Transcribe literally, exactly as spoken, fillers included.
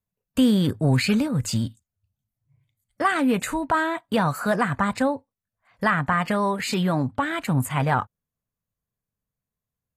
第五十六集。腊月初八要喝腊八粥，腊八粥是用八种材料。